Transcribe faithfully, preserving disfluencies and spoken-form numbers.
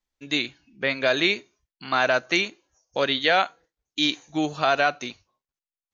Hindi, bengalí, marathi, oriya y gujarati.